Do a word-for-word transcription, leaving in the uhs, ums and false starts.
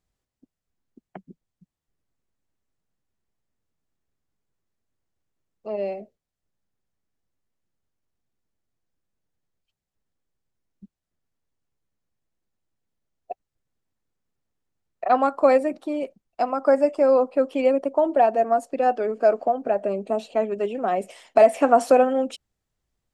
É. É uma coisa que é uma coisa que eu, que eu queria ter comprado, era um aspirador, eu quero comprar também, porque eu acho que ajuda demais. Parece que a vassoura não